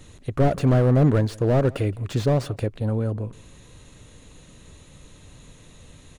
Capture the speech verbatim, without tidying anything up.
It brought to my remembrance the water keg, which is also kept in a whaleboat.